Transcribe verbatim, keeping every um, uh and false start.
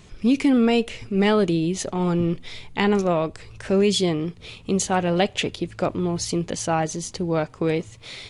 You can make melodies on analog collision. Inside electric, you've got more synthesizers to work with.